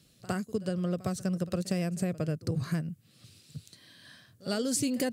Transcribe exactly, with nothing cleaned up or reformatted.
takut dan melepaskan kepercayaan saya pada Tuhan. Lalu singkat